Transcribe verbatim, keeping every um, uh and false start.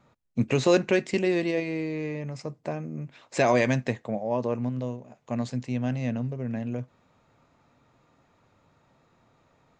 Incluso dentro de Chile yo diría que no son tan... O sea, obviamente es como, oh, todo el mundo conoce a Inti Illimani de nombre, pero nadie lo...